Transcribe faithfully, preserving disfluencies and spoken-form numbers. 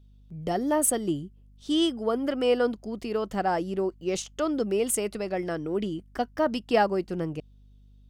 ಡಲ್ಲಾಸಲ್ಲಿ ಹೀಗ್ ಒಂದ್ರ್ ಮೇಲೊಂದ್ ಕೂತಿರೋ ಥರ ಇರೋ ಎಷ್ಟೊಂದ್ ಮೇಲ್ಸೇತುವೆಗಳ್ನ ನೋಡಿ ಕಕ್ಕಾಬಿಕ್ಕಿ ಆಗೋಯ್ತು ನಂಗೆ.